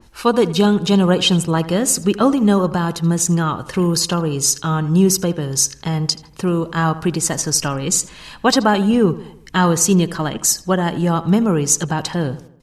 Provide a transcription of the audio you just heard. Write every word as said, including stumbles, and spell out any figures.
For the young generations like us, we only know about Miss Ngao through stories on newspapers and through our predecessor stories. What about you, our senior colleagues? What are your memories about her?